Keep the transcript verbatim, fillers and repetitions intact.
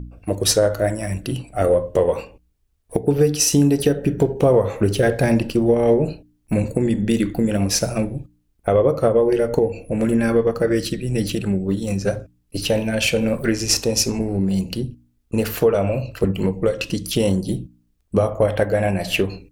mu kusaakaanya nti our power. Okuva ekisinde kya People Power lwe kyatandikibwawo mu nkumi bbiri kkumi na musanvu, ababaka abawerako omuli n'ababaka b'ekibiina ekiri mu buyinza ekya National Resistance Movement ne Forum for Democratic Change bakwatagana nakyo.